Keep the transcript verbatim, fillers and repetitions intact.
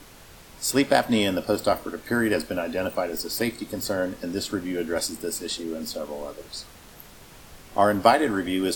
Sleep apnea in the postoperative period has been identified as a safety concern, and this review addresses this issue and several others. Our invited review is